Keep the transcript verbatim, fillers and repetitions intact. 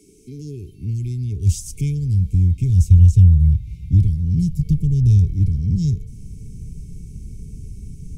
森に押し付けようなんていう気はさらさらない。いろんなところでいろんな